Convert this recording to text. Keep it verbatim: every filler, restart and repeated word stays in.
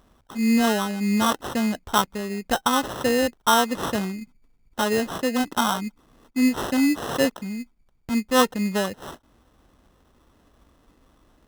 No, I am not somewhat popular, but I'll show it all the same. Alyosha went on, in the same shaking and broken voice.